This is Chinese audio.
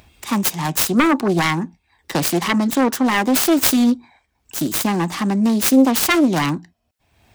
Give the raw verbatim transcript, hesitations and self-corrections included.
看起来其貌不扬，可是他们做出来的事情体现了他们内心的善良。